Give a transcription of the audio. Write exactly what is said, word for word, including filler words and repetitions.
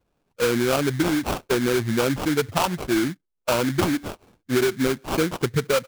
and you're on the beach, and there's one thing to talk to on the beach, would it make sense to put that